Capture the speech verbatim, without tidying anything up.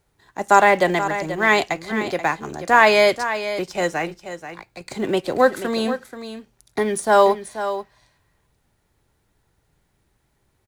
I thought I had done everything right. I couldn't get back on the diet because I I couldn't make it work for me. And so